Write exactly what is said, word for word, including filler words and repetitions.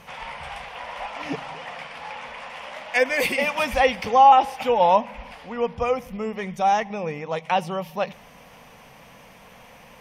And then he... It was a glass door. We were both moving diagonally, like as a reflect.